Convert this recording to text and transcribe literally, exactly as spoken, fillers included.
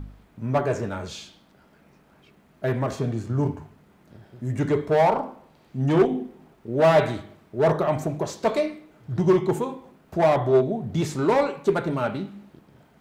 magasinage ay marchandises lourdes yu jóge port ñëw waa ji war ko am fu mu ko stocké dugal ko fa poids boobu diis lool ci bâtiment bi